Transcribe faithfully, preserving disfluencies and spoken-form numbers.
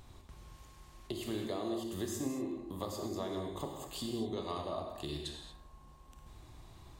Ich will gar nicht wissen, was in seinem Kopfkino gerade abgeht.